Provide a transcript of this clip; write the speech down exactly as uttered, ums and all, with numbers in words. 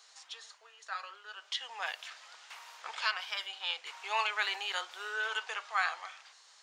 Just squeeze out a little too much. I'm kind of heavy-handed. You only really need a little bit of primer.